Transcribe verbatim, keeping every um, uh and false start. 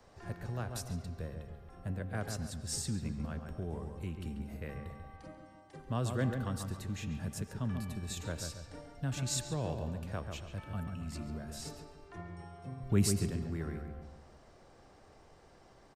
had collapsed into bed, and their absence was soothing my poor, aching head. Ma's rent constitution had succumbed to the stress. Now she sprawled on the couch at uneasy rest, wasted and weary.